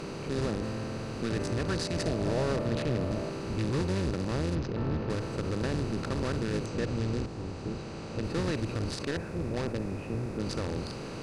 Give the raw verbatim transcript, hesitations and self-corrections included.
Herein, with its never-ceasing roar of machinery, bewildering the minds and intellects of the men who come under its deadening influences, until they become scarcely more than machines themselves.